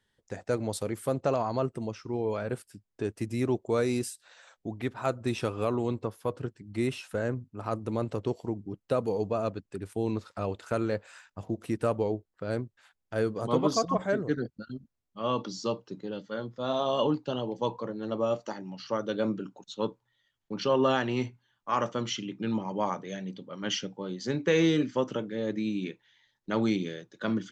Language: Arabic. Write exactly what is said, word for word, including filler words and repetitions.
بتحتاج مصاريف. فانت لو عملت مشروع وعرفت ت- تديره كويس وتجيب حد يشغله وانت في فترة الجيش، فاهم، لحد ما انت تخرج وتتابعه بقى بالتليفون او تخلي اخوك يتابعه، فاهم، هيبقى ما هتبقى خطوة بالظبط حلوة. كده فاهم. اه بالظبط كده فاهم. فقلت انا بفكر ان انا بقى افتح المشروع ده جنب الكورسات، وان شاء الله يعني ايه اعرف امشي الاتنين مع بعض، يعني تبقى ماشية كويس. انت ايه الفترة الجاية دي ناوي تكمل